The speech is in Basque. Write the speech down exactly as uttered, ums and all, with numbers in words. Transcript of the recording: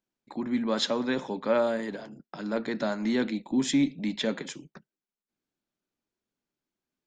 Oraindik hurbil bazaude, jokaeran aldaketa handiak ikusi ditzakezu.